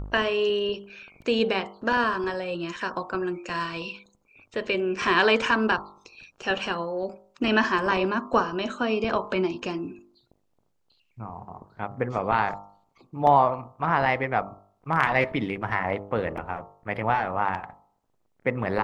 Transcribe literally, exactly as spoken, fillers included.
ไปตีแบดบ้างอะไรอย่างเงี้ยค่ะออกกำลังกาย จะเป็นหาอะไรทำแบบแถวๆในมหาลัยมากกว่าไม่ค่อยได้ออกไปไหนกัน อ๋อครับเป็นแบบว่ามอมหาลัยเป็นแบบมหาลัยปิดหรือมหาลัยเปิดเหรอครับหมายถึงว่าแบบว่าเป็นเหมือน